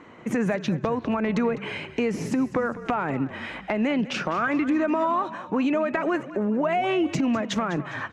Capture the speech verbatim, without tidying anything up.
is that you both want to do it is super fun. And then trying to do them all, well, you know what? That was way too much fun.